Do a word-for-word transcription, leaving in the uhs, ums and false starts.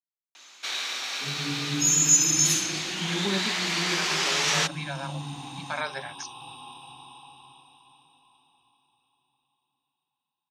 Hiriburutik bi kilometroko erdira dago, iparralderantz.